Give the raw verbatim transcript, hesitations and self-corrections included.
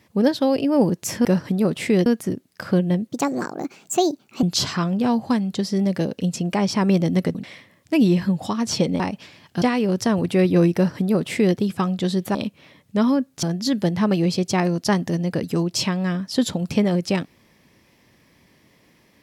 我那时候因为我车个很有趣的车子可能比较老了，所以很常要换，就是那个引擎盖下面的那个那个也很花钱耶、呃、加油站我觉得有一个很有趣的地方，就是在然后、呃、日本他们有一些加油站的那个油枪啊是从天而降，